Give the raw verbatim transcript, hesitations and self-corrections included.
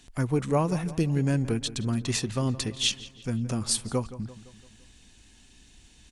I would rather have been remembered to my disadvantage than thus forgotten.